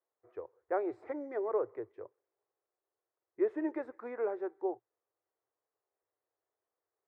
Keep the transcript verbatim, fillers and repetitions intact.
양이 생명을 얻겠죠. 예수님께서 그 일을 하셨고